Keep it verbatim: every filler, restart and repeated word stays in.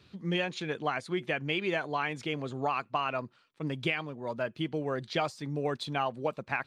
mentioned it last week that maybe that Lions game was rock bottom from the gambling world, that people were adjusting more to now what the Packers